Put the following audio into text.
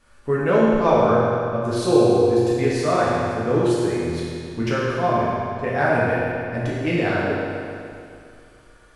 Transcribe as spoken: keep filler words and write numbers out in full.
For no power of the soul is to be assigned for those things which are common to animate and to inanimate,